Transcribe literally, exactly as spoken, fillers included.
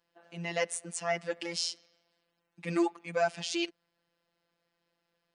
in der letzten Zeit wirklich genug über verschiedene